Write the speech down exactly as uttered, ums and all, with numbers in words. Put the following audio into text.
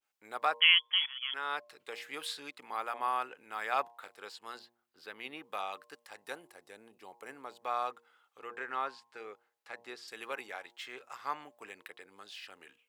نباتات دۄشوٕیو سۭتۍ مالا مال نایاب خطرس منٛز زٔمیٖنی باغ تہٕ تھدٮ۪ن تھدٮ۪ن جھونپڑن منٛز باغ روڈینڈرانز تہٕ تھدِ سلور یارِ چھِ اہم کُلٮ۪ن کَٹٮ۪ن منٛز شٲمِل۔